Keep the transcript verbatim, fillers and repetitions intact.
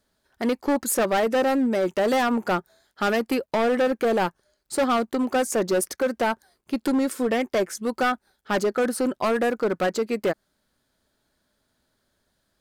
आनी खूब सवाय दरान मेळटलें आमकां हांवें ती ऑर्डर केला सो हांव तुमकां सजेस्ट करतां की तुमी फुडें टॅक्स्ट बुकां हाजे कडसून ऑर्डर करपाचें कित्याक